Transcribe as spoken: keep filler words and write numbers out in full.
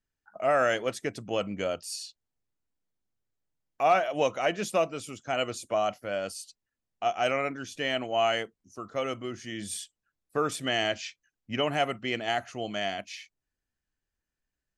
All right, let's get to Blood and Guts. I look, I just thought this was kind of a spot fest. I, I don't understand why for Kota Ibushi's first match, you don't have it be an actual match.